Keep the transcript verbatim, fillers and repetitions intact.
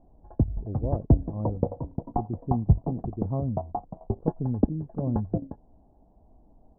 The right island could be seen distinctly behind, topping the huge lines